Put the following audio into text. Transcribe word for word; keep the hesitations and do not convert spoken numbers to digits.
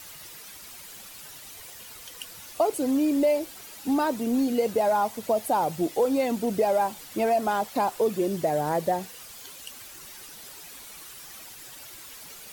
Otu n'ime mmadụ niile bịara akwụkwọ taa bụ onye mbụ bịara nyere m aka oge m dara ada.